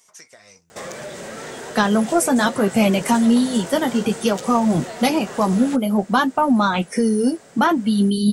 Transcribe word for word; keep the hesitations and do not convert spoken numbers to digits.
การลงโฆษณาเผยแพร่ในครั้งนี้เจ้าหน้าที่ที่เกี่ยวข้องได้ให้ความรู้ในหกบ้านเป้าหมายคือบ้านบีมี